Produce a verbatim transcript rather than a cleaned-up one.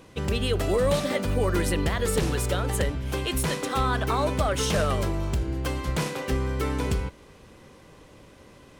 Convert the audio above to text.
Media World Headquarters in Madison, Wisconsin, it's the Todd Alba Show.